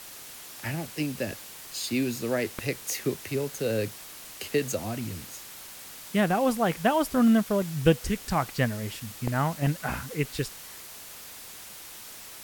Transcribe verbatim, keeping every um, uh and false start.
I don't think that she was the right pick to appeal to a kids' audience. Yeah, that was like that was thrown in there for like the TikTok generation, you know, and uh, it just